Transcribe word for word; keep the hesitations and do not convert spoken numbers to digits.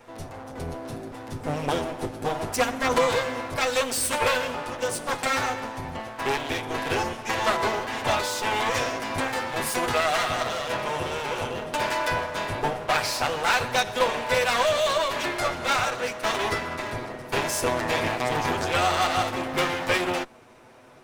Um manto ponte atalão, lenço branco despotado, pelego grande lá no baixeiro, monsurrado. Bombacha larga, grongueira, homem com barba e calor, feição de judiado, campeiro.